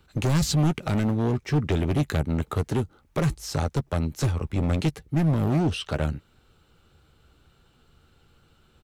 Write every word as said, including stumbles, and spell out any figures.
Gas مٔٹ انن وول چھُ ڈلیوری کرنہٕ خٲطرٕ پرٛٮ۪تھ ساتہٕ پنژاہ رۄپیہِ منگِتھ مےٚ مایوٗس کران۔